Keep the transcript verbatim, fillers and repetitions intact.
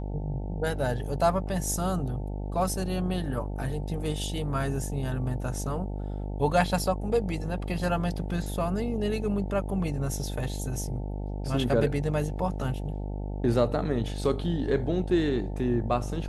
Verdade. Eu tava pensando qual seria melhor, a gente investir mais assim em alimentação ou gastar só com bebida, né? Porque geralmente o pessoal nem, nem liga muito pra comida nessas festas assim. Eu acho Sim, que a cara, bebida é mais importante, né? exatamente. Só que é bom ter, ter bastante